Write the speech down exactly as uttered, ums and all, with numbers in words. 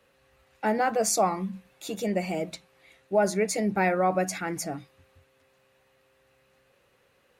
Another song, "Kick in the Head", was written by Robert Hunter.